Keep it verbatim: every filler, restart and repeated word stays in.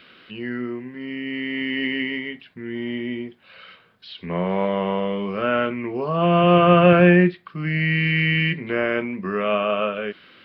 You meet me, small and white, clean and bright.